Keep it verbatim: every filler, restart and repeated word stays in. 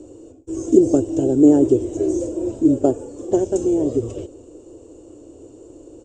Impactada me hallo, impactada me hallo.